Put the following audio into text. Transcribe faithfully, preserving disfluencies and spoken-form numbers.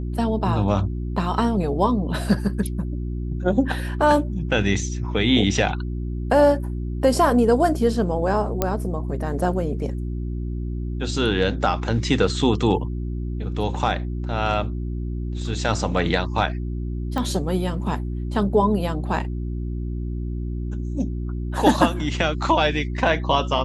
但我把答案给忘了。嗯，那你回忆一下。呃，等一下，你的问题是什么？我要我要怎么回答？你再问一遍。就是人打喷嚏的速度有多快？它是像什么一样快？像什么一样快？像光一样快。光一样快，你太夸张。